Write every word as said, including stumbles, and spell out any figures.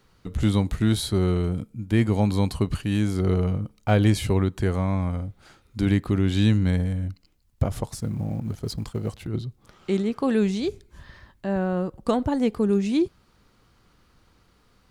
De plus en plus, euh, des grandes entreprises euh, allaient sur le terrain euh, de l'écologie, mais pas forcément de façon très vertueuse. Et l'écologie, euh, quand on parle d'écologie,